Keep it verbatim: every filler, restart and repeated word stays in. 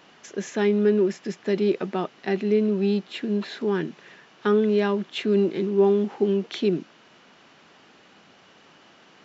assignment was to study about Adelene Wee Chin Suan, Ang Yau Choon and Wong Hung Khim.